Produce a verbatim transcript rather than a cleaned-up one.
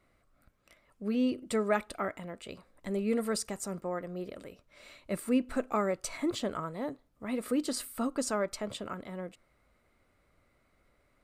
we direct our energy and the universe gets on board immediately. If we put our attention on it, right? If we just focus our attention on energy,